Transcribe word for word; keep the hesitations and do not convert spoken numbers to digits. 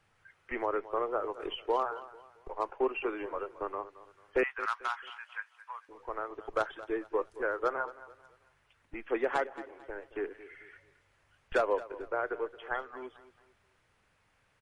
بیمارستان در واقع اشباع هم واقعا پر شده بیمارستان ها، خیلی دارم بخش جدید باز میکنن و بخش جدید باز کردن هم دی تا یه حدی ممکنه که جواب بده. بعد باز چند روز